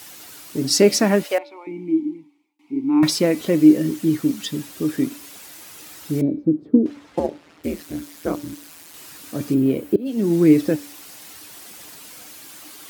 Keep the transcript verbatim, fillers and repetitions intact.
Den seksoghalvfjerds-årige Emilie blev Marshall-klaveret i huset på Fyn. Det er altså to år efter dommen, og det er en uge efter